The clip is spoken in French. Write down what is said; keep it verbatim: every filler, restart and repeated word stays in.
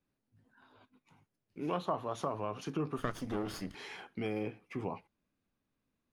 Moi, ça va, ça va. C'est un peu fatigué aussi. Mais tu vois.